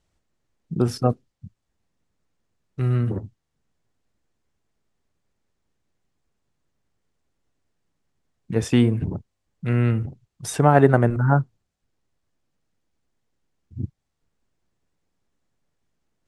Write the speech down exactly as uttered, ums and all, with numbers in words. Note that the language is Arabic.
بالظبط. امم. ياسين. امم. بس ما علينا منها.